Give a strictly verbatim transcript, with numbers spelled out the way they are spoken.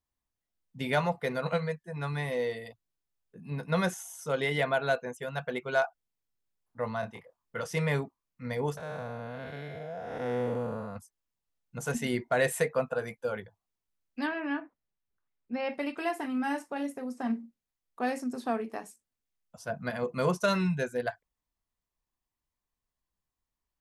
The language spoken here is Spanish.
Digamos que normalmente no me, no, no me solía llamar la atención una película romántica, pero sí me, me gusta. No sé si parece contradictorio. No, no, no. De películas animadas, ¿cuáles te gustan? ¿Cuáles son tus favoritas? O sea, me, me gustan desde las